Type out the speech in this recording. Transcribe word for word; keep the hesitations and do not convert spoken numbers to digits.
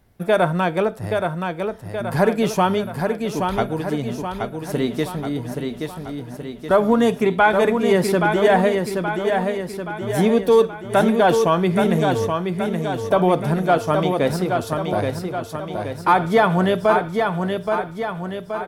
का रहना गलत है, रहना गलत है। घर की स्वामी घर की स्वामी ठाकुर जी हैं, श्री कृष्ण जी, श्री कृष्ण जी, श्री प्रभु ने कृपा करके यह सब दिया है, यह सब दिया है, यह सब दिया। जीव तो तन का स्वामी ही नहीं, स्वामी ही नहीं, तब वह धन का स्वामी कैसे, स्वामी कैसे, आज्ञा होने पर, आज्ञा होने पर, आज्ञा होने पर